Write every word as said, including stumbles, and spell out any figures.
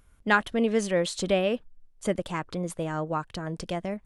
"Not many visitors today," said the captain as they all walked on together.